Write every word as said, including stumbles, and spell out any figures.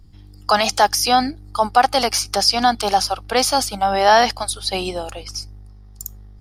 Con esta acción, comparte la excitación ante las sorpresas y novedades con sus seguidores.